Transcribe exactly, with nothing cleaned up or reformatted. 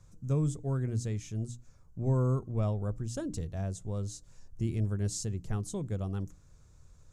those organizations were well represented, as was the Inverness City Council. Good on them.